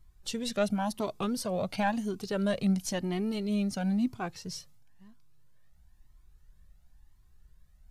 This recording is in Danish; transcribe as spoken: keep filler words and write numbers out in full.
typisk også meget stor omsorg og kærlighed, det der med at invitere den anden ind i ens onanipraksis. Ja.